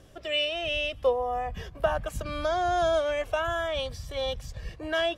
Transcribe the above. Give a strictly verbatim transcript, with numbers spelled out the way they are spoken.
Three, four, buckle some more. Five, six, Nike.